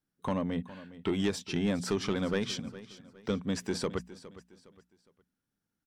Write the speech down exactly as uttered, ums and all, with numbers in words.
economy to E S G and social innovation. Don't miss this opportunity.